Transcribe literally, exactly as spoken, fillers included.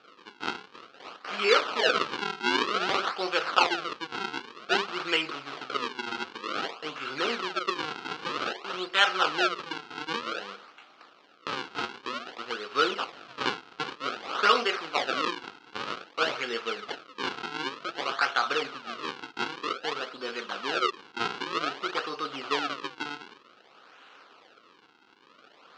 E esse é uma conversão entre os membros do Supremo, entre os membros do Supremo, internamente relevante, são desses valores é relevante. Como a Carta Branca diz, seja tudo é verdadeiro, significa que eu estou dizendo